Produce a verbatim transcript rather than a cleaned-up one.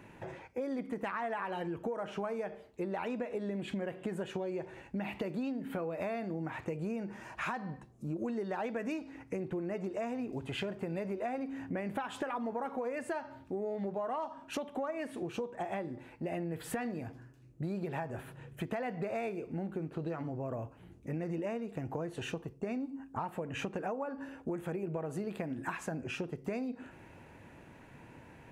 اللي بتتعالى على الكرة شوية، اللعيبة اللي مش مركزة شوية، محتاجين فوقان ومحتاجين حد يقول للعيبة دي انتوا النادي الاهلي وتيشيرت النادي الاهلي، ما ينفعش تلعب مباراة كويسة ومباراة شوط كويس وشوط اقل، لان في ثانية بيجي الهدف، في ثلاث دقايق ممكن تضيع مباراة. النادي الاهلي كان كويس الشوط الثاني، عفوا الشوط الاول، والفريق البرازيلي كان الاحسن الشوط الثاني.